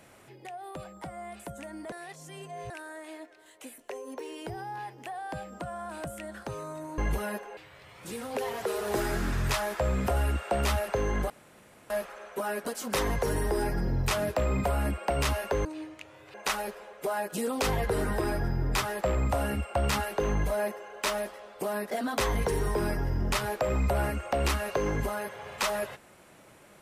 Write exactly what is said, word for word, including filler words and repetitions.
No explanation, 'cause baby you're the boss at home. Work, you don't gotta go to work, work, work, work, work, work, work, but you gotta put in work, work, work, work, work, work. You don't gotta go to work, work, work, work, work, work, work. Let my body do the work, work, work, work, work, work.